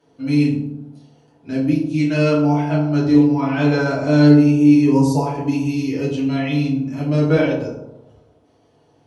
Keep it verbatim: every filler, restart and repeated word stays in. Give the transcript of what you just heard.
آمين. نبينا محمد وعلى آله وصحبه أجمعين. أما بعد،